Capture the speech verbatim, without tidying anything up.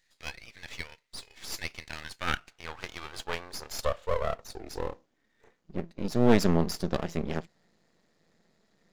but even if you're sort of snaking down his back, he'll hit you with his wings and stuff like that. So he's a, he's always a monster that I think you have